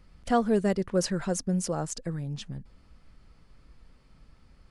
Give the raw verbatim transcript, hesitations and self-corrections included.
Tell her that it was her husband's last arrangement.